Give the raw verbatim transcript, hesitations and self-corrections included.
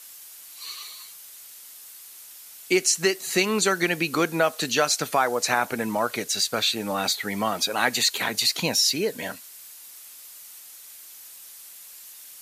It's that things are going to be good enough to justify what's happened in markets, especially in the last three months. And I just, I just can't see it, man.